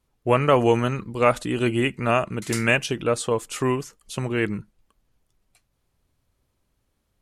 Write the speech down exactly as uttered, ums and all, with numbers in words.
Wonder Woman brachte ihre Gegner mit dem Magic Lasso of Truth zum Reden.